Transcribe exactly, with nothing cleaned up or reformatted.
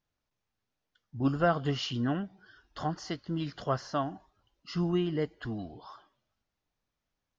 Boulevard de Chinon, trente-sept mille trois cents Joué-lès-Tours